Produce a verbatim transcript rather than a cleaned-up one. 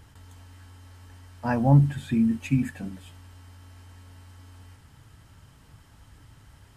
I want to see the chieftains.